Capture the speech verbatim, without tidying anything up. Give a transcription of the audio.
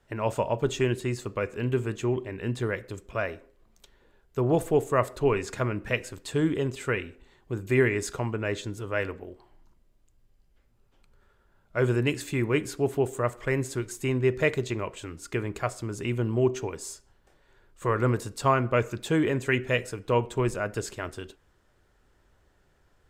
and offer opportunities for both individual and interactive play. The Woof Woof Ruff toys come in packs of two and three, with various combinations available. Over the next few weeks, Woof Woof Ruff plans to extend their packaging options, giving customers even more choice. For a limited time, both the two and three packs of dog toys are discounted.